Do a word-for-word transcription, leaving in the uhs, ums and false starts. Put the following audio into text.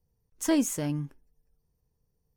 Chasing.